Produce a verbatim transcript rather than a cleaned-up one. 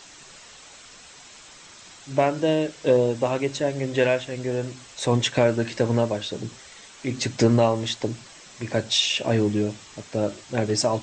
Ben de e, daha geçen gün Celal Şengör'ün son çıkardığı kitabına başladım. İlk çıktığında almıştım. Birkaç ay oluyor. Hatta neredeyse